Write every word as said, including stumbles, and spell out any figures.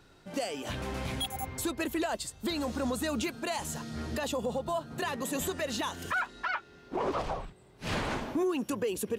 Ideia! Super filhotes, venham pro museu depressa! Cachorro robô, traga o seu super jato! Muito bem, super